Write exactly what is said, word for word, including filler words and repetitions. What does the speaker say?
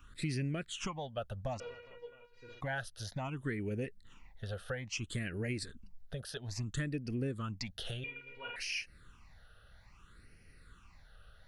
She's in much trouble about the bus. Grass does not agree with it, is afraid she can't raise it, thinks it was intended to live on decayed flesh.